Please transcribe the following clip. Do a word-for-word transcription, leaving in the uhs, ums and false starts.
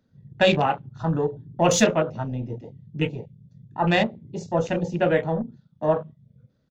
कई बार हम लोग पोस्चर पर ध्यान नहीं देते। देखिए अब मैं इस पोस्चर में सीधा बैठा हूं और